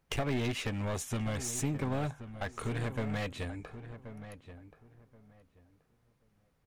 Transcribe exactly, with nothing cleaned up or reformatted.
Caliation was the most singular I could have imagined.